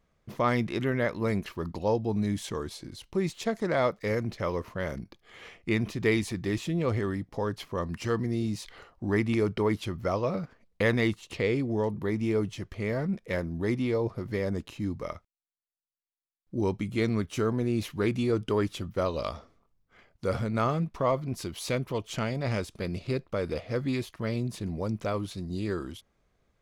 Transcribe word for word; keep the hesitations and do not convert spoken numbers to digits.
Find internet links for global news sources. Please check it out and tell a friend. In today's edition, you'll hear reports from Germany's Radio Deutsche Welle, N H K World Radio Japan, and Radio Havana, Cuba. We'll begin with Germany's Radio Deutsche Welle. The Henan province of central China has been hit by the heaviest rains in one thousand years.